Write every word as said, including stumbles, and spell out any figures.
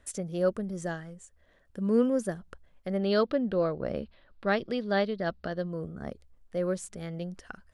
And he opened his eyes. The moon was up, and in the open doorway, brightly lighted up by the moonlight, they were standing Tuck